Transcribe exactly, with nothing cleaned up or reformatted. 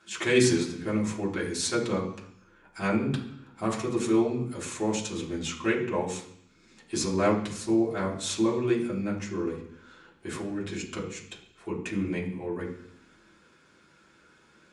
In such cases, the pianoforte is set up and, after the film of frost has been scraped off, is allowed to thaw out slowly and naturally before it is touched for tuning or regulation.